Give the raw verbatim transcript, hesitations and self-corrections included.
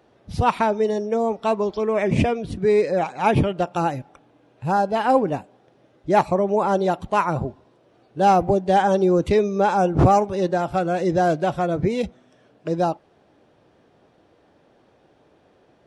صحى من النوم قبل طلوع الشمس بعشر دقائق، هذا أولى، يحرم أن يقطعه، لا بد أن يتم الفرض إذا دخل إذا دخل فيه إذا